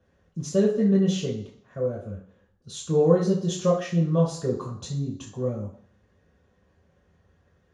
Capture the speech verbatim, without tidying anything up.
Instead of diminishing, however, the stories of destruction in Moscow continued to grow.